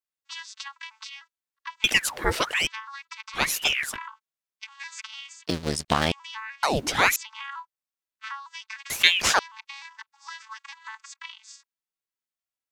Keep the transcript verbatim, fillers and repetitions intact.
Just jump into, I think it's perfectly talented mistakes. In this case, it was by merely testing out how they could see someone and live within that space.